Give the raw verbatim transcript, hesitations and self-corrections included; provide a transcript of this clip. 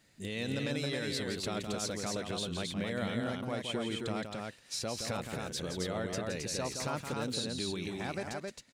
In the many years that we've talked to psychologist Mike Mayer, I'm not quite sure we've talked self-confidence, but we are today. Self-confidence, do we have it?